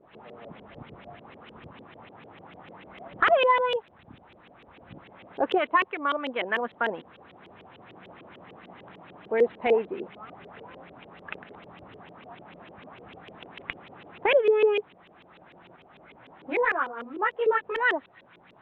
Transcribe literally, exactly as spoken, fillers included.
Hi, darling. Okay, attack your mom again. That was funny. Where's Paige? Paige! You're a mucky muck manana.